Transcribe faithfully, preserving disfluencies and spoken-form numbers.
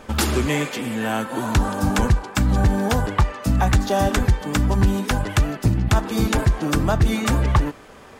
We make it like oh, oh, I try to do for me, happy, happy.